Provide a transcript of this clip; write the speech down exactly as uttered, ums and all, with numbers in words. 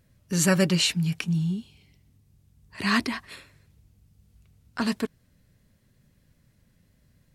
Zavedeš mě k ní? Ráda. Ale pro...